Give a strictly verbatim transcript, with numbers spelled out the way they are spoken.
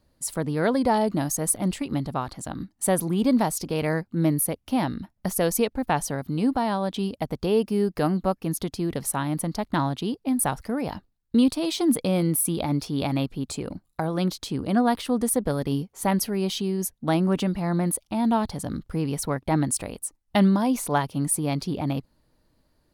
for the early diagnosis and treatment of autism, says lead investigator Min-Sik Kim, associate professor of new biology at the Daegu Gungbuk Institute of Science and Technology in South Korea. Mutations in C N T N A P two are linked to intellectual disability, sensory issues, language impairments, and autism, previous work demonstrates, and mice lacking C N T N A P two